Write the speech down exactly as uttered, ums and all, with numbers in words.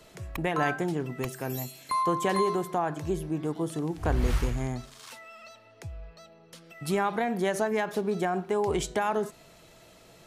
Bell icon जरूर press कर लें। तो चलिए दोस्तों आज की इस वीडियो को शुरू कर लेते हैं। जी हाँ फ्रेंड, जैसा कि आप सभी जानते हो स्टार